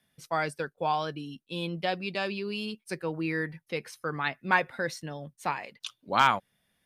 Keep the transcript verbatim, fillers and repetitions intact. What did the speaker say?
as far as their quality in W W E. It's like a weird fix for my my personal side. Wow.